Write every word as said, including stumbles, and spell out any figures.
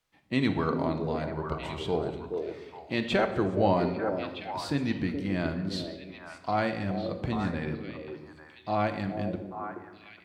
anywhere online where books are sold. In chapter one, Cindy begins, I am opinionated. I am independent.